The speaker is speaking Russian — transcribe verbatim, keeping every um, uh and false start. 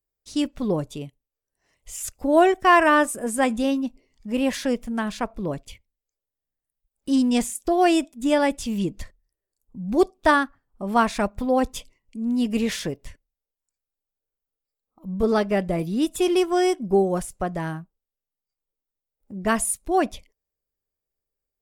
и плоти. Сколько раз за день грешит наша плоть? И не стоит делать вид, будто ваша плоть не грешит. Благодарите ли вы Господа? Господь